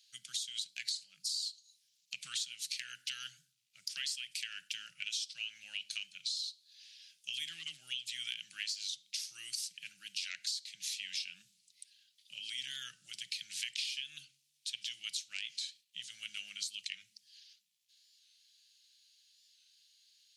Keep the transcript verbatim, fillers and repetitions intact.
who pursues excellence, a person of character, a Christ-like character, and a strong moral compass. A leader with a worldview that embraces truth and rejects confusion. A leader with a conviction to do what's right, even when no one is looking.